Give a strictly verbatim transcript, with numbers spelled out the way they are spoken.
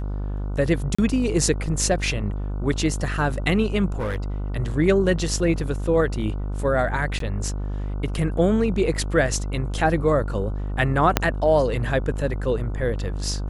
that if duty is a conception which is to have any import and real legislative authority for our actions, it can only be expressed in categorical and not at all in hypothetical imperatives.